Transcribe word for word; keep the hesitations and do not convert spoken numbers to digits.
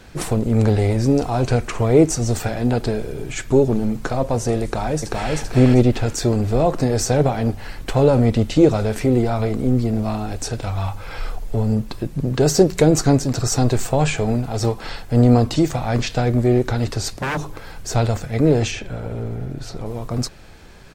von ihm gelesen, Altered Traits, also veränderte Spuren im Körper, Seele, Geist, Geist, wie Meditation wirkt. Er ist selber ein toller Meditierer, der viele Jahre in Indien war, et cetera. Und das sind ganz, ganz interessante Forschungen. Also wenn jemand tiefer einsteigen will, kann ich das Buch, ist halt auf Englisch, äh, ist aber ganz